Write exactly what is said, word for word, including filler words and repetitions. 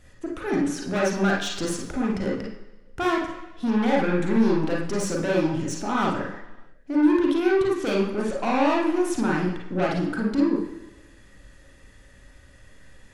The prince was much disappointed, but he never dreamed of disobeying his father, and he began to think with all his might what he could do.